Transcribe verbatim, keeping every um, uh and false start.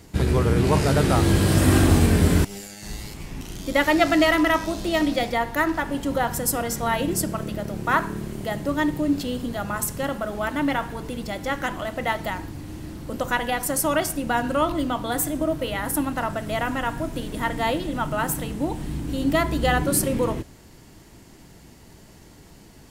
Penjual dari luar nggak datang. Tidak hanya bendera merah putih yang dijajakan, tapi juga aksesoris lain seperti ketupat, gantungan kunci, hingga masker berwarna merah putih dijajakan oleh pedagang. Untuk harga aksesoris dibanderol lima belas ribu rupiah, sementara bendera merah putih dihargai lima belas ribu hingga tiga ratus ribu rupiah.